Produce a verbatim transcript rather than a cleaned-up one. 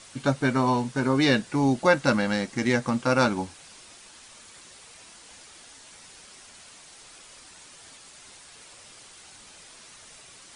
Estás pero, pero bien, tú cuéntame, me querías contar algo.